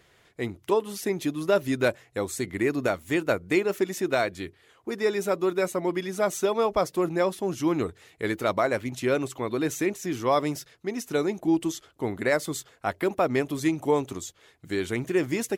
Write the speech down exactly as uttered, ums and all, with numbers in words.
Em todos os sentidos da vida, é o segredo da verdadeira felicidade. O idealizador dessa mobilização é o pastor Nelson Júnior. Ele trabalha há vinte anos com adolescentes e jovens, ministrando em cultos, congressos, acampamentos e encontros. Veja a entrevista